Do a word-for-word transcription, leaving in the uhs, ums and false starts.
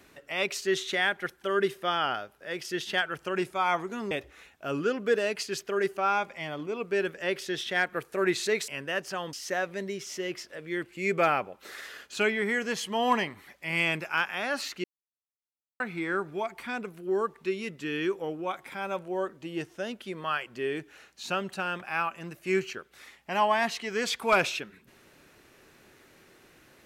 Exodus chapter thirty-five. Exodus chapter thirty-five. We're going to get a little bit of Exodus thirty-five and a little bit of Exodus chapter thirty-six, and that's on seventy-six of your Pew Bible. So you're here this morning, and I ask you here, what kind of work do you do, or what kind of work do you think you might do sometime out in the future? And I'll ask you this question.